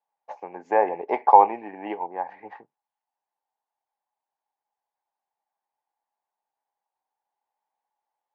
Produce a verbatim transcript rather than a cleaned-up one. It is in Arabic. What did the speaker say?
أصلًا إزاي يعني إيه القوانين اللي ليهم يعني؟